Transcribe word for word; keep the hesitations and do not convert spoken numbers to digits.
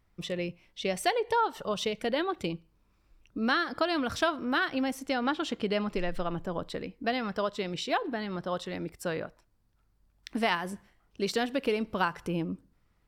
שלי, שיעשה לי טוב, או שיקדם אותי. מה, כל יום לחשוב, מה אם עשיתי משהו שקידם אותי לעבר המטרות שלי? בין אם המטרות שלי הן אישיות, בין אם המטרות שלי הן מקצועיות. ואז, להשתמש בכלים פרקטיים,